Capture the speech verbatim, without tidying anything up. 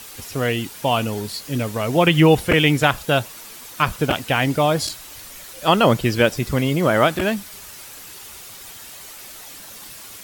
the three finals in a row. What are your feelings after after that game, guys? Oh, no one cares about T twenty anyway, right? Do they?